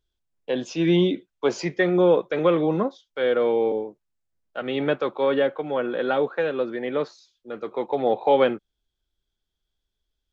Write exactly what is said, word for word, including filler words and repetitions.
El C D, pues sí tengo, tengo algunos, pero a mí me tocó ya como el, el auge de los vinilos, me tocó como joven.